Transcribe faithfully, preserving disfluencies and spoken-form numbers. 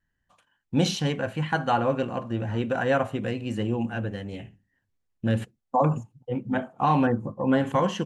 مش هيبقى في حد على وجه الارض يبقى هيبقى يعرف يبقى يجي زيهم ابدا يعني. ما ينفعوش. ما- اه ما ينفع- ما ينفعوش